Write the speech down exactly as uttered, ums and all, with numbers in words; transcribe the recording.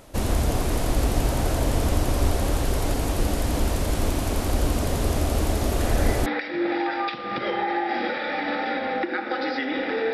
Apa di sini?